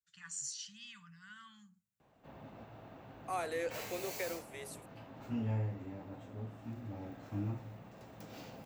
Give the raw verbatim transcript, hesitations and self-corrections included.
quer assistir ou não? Olha, quando eu quero ver... Se...